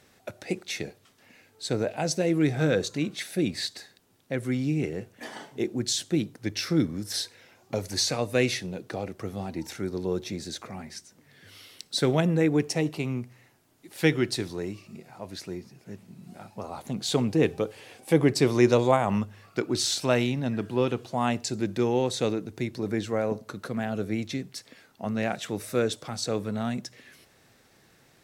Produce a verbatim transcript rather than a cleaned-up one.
a picture, so that as they rehearsed each feast every year, it would speak the truths of the salvation that God had provided through the Lord Jesus Christ. So when they were taking, figuratively, obviously, well, I think some did, but figuratively the lamb that was slain and the blood applied to the door so that the people of Israel could come out of Egypt on the actual first Passover night,